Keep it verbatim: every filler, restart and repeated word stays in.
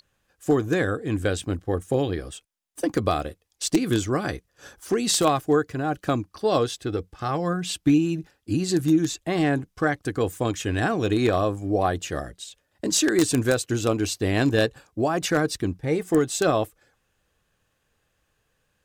for their investment portfolios. Think about it. Steve is right. Free software cannot come close to the power, speed, ease of use, and practical functionality of Y-Charts. And serious investors understand that Y-Charts can pay for itself